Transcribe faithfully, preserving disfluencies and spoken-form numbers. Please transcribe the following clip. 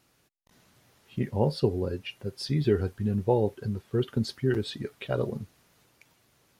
He also alleged that Caesar had been involved in the first conspiracy of Catiline.